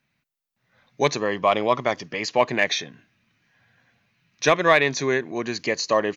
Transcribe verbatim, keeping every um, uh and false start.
What's up, everybody? Welcome back to Baseball Connection. Jumping right into it, we'll just get started